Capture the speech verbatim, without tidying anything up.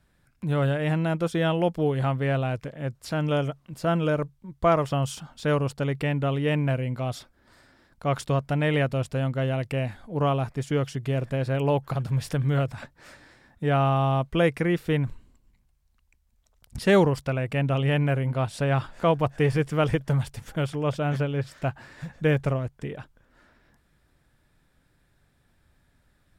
Joo, ja eihän nämä tosiaan lopu ihan vielä, että et Chandler, Chandler Parsons seurusteli Kendall Jennerin kanssa kaksituhattaneljätoista, jonka jälkeen ura lähti syöksykierteeseen loukkaantumisten myötä. Ja Blake Griffin seurustelee Kendall Jennerin kanssa ja kaupattiin sitten välittömästi myös Los Angelesista Detroittia.